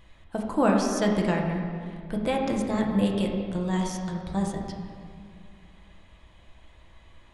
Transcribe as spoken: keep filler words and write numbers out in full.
"Of course," said the gardener, "but that does not make it the less unpleasant."